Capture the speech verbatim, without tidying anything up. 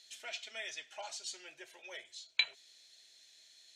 Fresh tomatoes, they process them in different ways.